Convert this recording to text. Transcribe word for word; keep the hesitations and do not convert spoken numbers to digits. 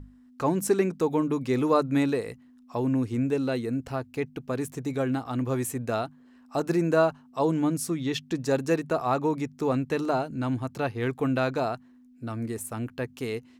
counselling ತಗೊಂಡು ಗೆಲುವಾದ್ಮೇಲೆ ಅವ್ನು ಹಿಂದೆಲ್ಲ ಎಂಥ ಕೆಟ್ಟ್ ಪರಿಸ್ಥಿತಿಗಳ್ನ ಅನ್ಭವಿಸಿದ್ದ, ಅದ್ರಿಂದ ಅವ್ನ್ ಮನ್ಸು ಎಷ್ಟ್ ಜರ್ಜರಿತ ಆಗೋಗಿತ್ತು ಅಂತೆಲ್ಲ ನಮ್ಹತ್ರ ಹೇಳ್ಕೊಂಡಾಗ ನಮ್ಗೆ ಸಂಕ್ಟಕ್ಕೆ